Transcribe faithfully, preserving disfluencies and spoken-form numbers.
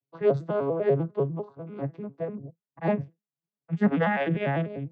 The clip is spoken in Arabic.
ويا اسطى وهي بتطبخ الأكل بتاعنا عادي، بشكل عادي يعني.